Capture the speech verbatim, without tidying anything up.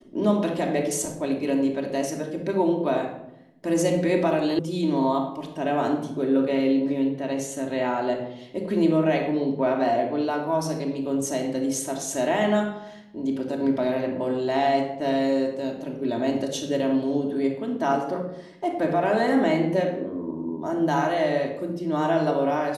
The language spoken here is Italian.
non perché abbia chissà quali grandi pretese, perché poi comunque, per esempio, io parallelo continuo a portare avanti quello che è il mio interesse reale e quindi vorrei comunque avere quella cosa che mi consenta di star serena, di potermi pagare le bollette, t- tranquillamente accedere a mutui e quant'altro, e poi parallelamente mm, andare, continuare a lavorare